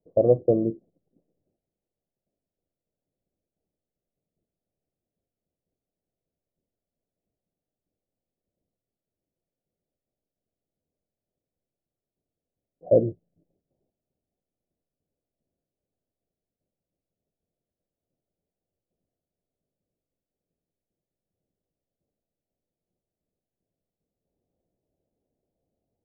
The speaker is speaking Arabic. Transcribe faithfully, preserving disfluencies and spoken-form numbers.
قربت ولا لسه؟ حلو.